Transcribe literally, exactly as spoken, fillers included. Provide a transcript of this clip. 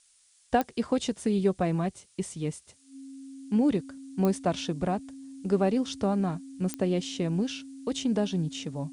Так и хочется ее поймать и съесть. Мурик, мой старший брат, говорил, что она, настоящая мышь, очень даже ничего.